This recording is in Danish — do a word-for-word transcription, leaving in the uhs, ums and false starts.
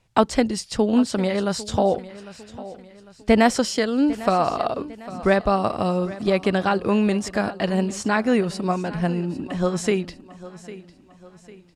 autentisk tone, autentisk som jeg ellers tone, tror. Jeg ellers tror. Den er så sjælden for rapper og ja, generelt unge mennesker, at han snakkede jo som om, at han havde set